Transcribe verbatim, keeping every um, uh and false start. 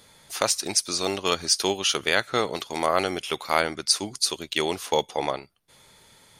Fast insbesondere historische Werke und Romane mit lokalem Bezug zur Region Vorpommern.